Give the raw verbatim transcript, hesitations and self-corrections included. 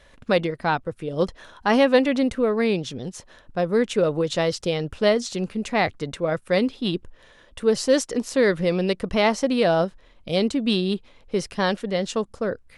My dear Copperfield, I have entered into arrangements, by virtue of which I stand pledged and contracted to our friend Heep, to assist and serve him in the capacity of, and to be, his confidential clerk.